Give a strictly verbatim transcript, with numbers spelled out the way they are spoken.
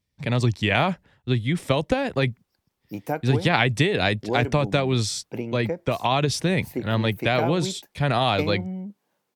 And I was like, yeah. I was like, you felt that? Like, he's like, yeah, I did. I, I thought that was like the oddest thing. And I'm like, that was kind of odd. Like,